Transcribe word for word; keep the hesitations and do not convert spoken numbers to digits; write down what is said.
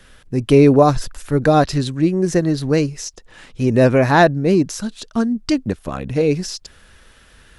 The gay wasp forgot his rings and his waist. He never had made such undignified haste.